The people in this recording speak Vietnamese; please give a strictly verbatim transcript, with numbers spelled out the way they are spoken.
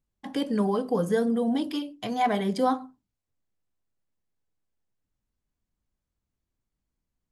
Kết nối của Dương Domic ấy, em nghe bài đấy chưa?